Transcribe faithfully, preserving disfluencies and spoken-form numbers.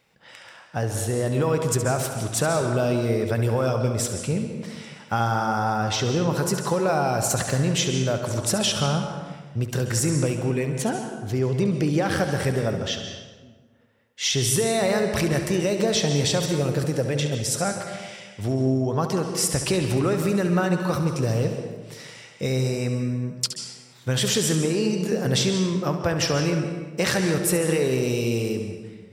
אז אני לא ראיתי את זה באף קבוצה, אולי, ואני רואה הרבה משחקים. שיורדים במחצית, כל השחקנים של הקבוצה שלך מתרכזים בעיגול אמצע, ויורדים ביחד לחדר הלבשה. שזה היה מבחינתי רגע שאני ישבתי, גם לקחתי את הבן של המשחק, והוא אמרתי לו, תסתכל, והוא לא הבין על מה אני כל כך מתלהב. ואני חושב שזה מעיד, אנשים הרבה פעמים שואלים, איך אני יוצר